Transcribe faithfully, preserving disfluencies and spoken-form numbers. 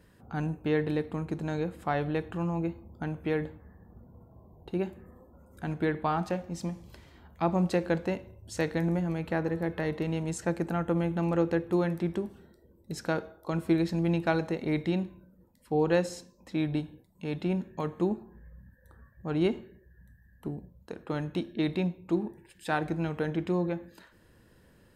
Unpaired electron कितने हो गए, फाइव इलेक्ट्रॉन हो गए अनपेयर्ड, ठीक है, अनपेयर्ड पाँच है इसमें। अब हम चेक करते हैं सेकंड में, हमें क्या देखा टाइटेनियम, इसका कितना एटॉमिक नंबर होता है टू एंटी टू, इसका कॉन्फ़िगरेशन भी निकाल लेते हैं eighteen, four S three D, eighteen और टू और ये टू, ट्वेंटी, एटीन टू चार कितने हो ट्वेंटी टू हो गया।